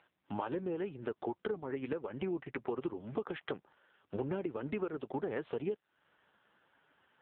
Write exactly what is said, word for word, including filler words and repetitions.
மலை மேல இந்த கொற்ற மழையில வண்டி ஓட்டிட்டு போறது ரொம்ப கஷ்டம். முன்னாடி வண்டி வர்றது கூட சரியா